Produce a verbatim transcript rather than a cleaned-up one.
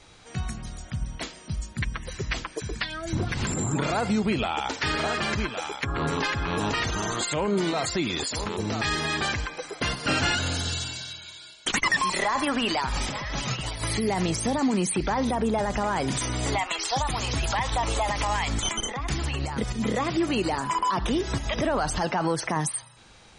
Ràdio Vila. Ràdio Vila. Són les sis. Ràdio Vila. L'emissora municipal de Viladecavalls. L'emissora municipal de Viladecavalls. Ràdio Vila. Ràdio Vila. Aquí trobes el que busques.